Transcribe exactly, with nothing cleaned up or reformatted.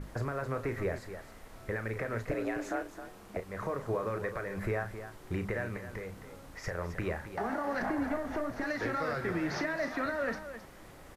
Las malas noticias. El americano Steve Johnson, el mejor jugador de Palencia, literalmente se rompía. Un robo de Steve Johnson, se ha lesionado Stevie, se ha lesionado Stevie.